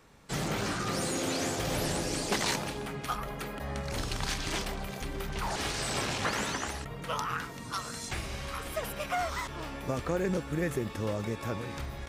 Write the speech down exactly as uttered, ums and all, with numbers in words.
別れのプレゼントをあげたのよ。